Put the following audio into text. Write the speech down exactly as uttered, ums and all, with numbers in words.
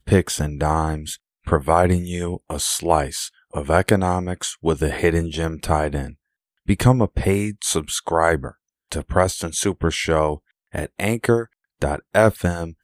picks and dimes, providing you a slice of economics with a hidden gem tied in. Become a paid subscriber to Preston Super Show at anchor dot f m